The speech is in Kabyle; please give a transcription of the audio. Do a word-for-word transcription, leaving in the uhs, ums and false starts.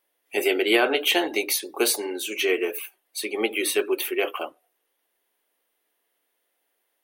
D imelyaṛen i ččan deg iseggasen n zuǧ alaf, segmi d-yusa Butefliqa.